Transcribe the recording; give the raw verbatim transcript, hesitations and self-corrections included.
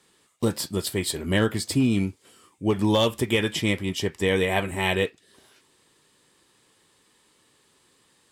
let's let's face it, America's team would love to get a championship there. They haven't had it.